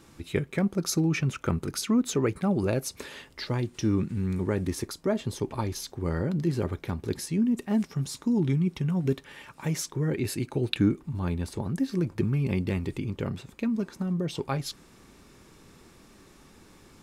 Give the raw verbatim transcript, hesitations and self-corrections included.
here complex solutions, complex roots. So right now let's try to um, write this expression. So I square, these are a complex unit, and from school you need to know that I square is equal to minus one. This is like the main identity in terms of complex numbers. So I